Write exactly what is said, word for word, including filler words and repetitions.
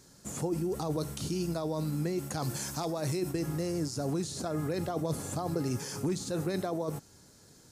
For you, our King, our Maker, our Ebenezer. We surrender our family. We surrender our